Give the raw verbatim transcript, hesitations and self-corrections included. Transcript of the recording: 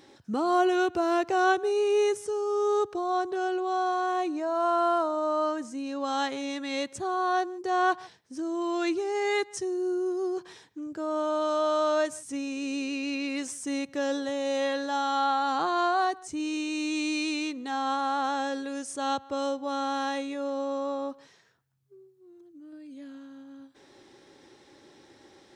Melupakan bisu pondeluayo ziwa imitanda zuyetu gosi sikalelatina lusapawayo.